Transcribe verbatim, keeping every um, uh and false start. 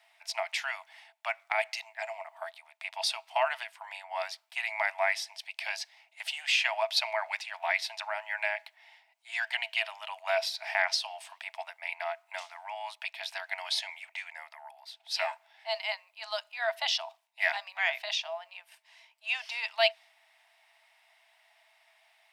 it's not true, but I didn't, I don't want to argue with people. So part of it for me was getting my license, because if you show up somewhere with your license around your neck, you're going to get a little less hassle from people that may not know the rules, because they're going to assume you do know the rules. So yeah. and and you look, you're official. Yeah. I mean, you're right. official, and you've you do like